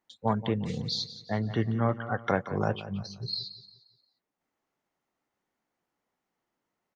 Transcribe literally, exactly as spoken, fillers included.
spontaneous, and did not attract large masses.